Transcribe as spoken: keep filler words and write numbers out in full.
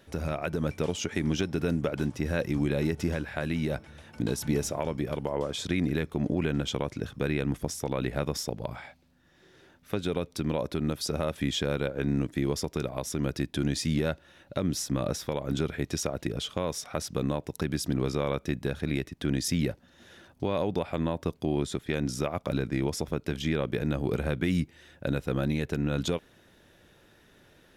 عدم الترشح مجددا بعد انتهاء ولايتها الحالية. من اس بي اس عربي أربعة وعشرين إليكم أولى النشرات الإخبارية المفصلة لهذا الصباح. فجرت امرأة نفسها في شارع في وسط العاصمة التونسية أمس، ما أسفر عن جرح تسعة أشخاص حسب الناطق باسم الوزارة الداخلية التونسية. وأوضح الناطق سفيان الزعق الذي وصف التفجير بأنه إرهابي أن ثمانية من الجرحى